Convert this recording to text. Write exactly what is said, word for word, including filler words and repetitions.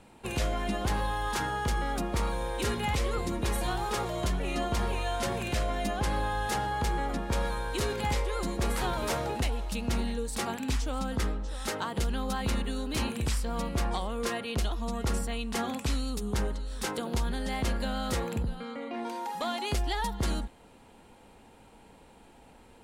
Control. I don't know why you do me so. Already know this ain't no good. Don't wanna let it go.